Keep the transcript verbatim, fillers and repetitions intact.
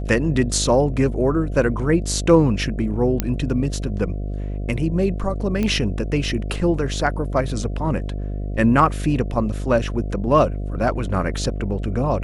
Then did Saul give order that a great stone should be rolled into the midst of them, and he made proclamation that they should kill their sacrifices upon it, and not feed upon the flesh with the blood, for that was not acceptable to God.